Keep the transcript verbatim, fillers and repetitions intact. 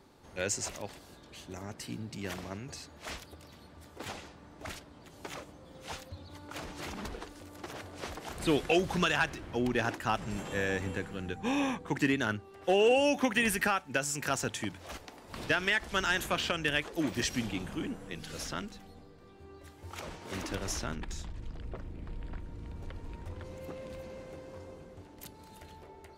Da ist es auch Platin, Diamant. So, oh, guck mal, der hat, oh, der hat Karten-Hintergründe. Äh, oh, guck dir den an. Oh, guck dir diese Karten. Das ist ein krasser Typ. Da merkt man einfach schon direkt, oh, wir spielen gegen Grün. Interessant. Interessant.